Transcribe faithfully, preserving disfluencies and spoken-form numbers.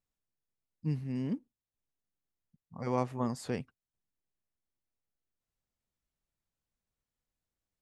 Uhum. Olha o avanço aí.